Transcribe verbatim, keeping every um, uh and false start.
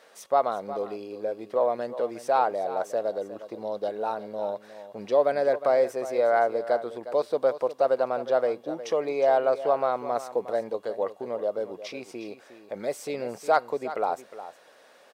Spamandoli, il ritrovamento risale alla sera dell'ultimo dell'anno. Un giovane del paese si era recato sul posto per portare da mangiare ai cuccioli e alla sua mamma, scoprendo che qualcuno li aveva uccisi e messi in un sacco di plastica.